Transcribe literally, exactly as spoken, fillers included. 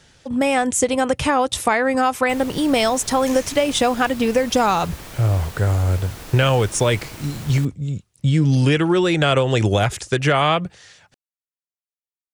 Old man sitting on the couch firing off random emails telling the Today Show how to do their job. Oh, God. No, it's like you you literally not only left the job,